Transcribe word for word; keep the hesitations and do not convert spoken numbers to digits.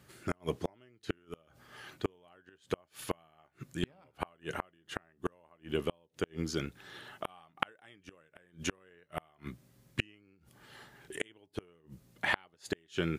you know, the plumbing to the to the larger stuff. Uh, you yeah. know, of how do you how do you try and grow? How do you develop things? And um, I, I enjoy it. I enjoy um, being able to have a station